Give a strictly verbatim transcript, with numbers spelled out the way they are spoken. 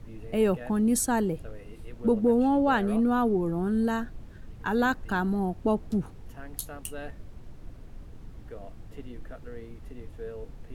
ẹyọ̀kan nísàlẹ̀. Gbogbo wọn wà nínú àwòrán ńlá alákàámọ́ pọ́pù.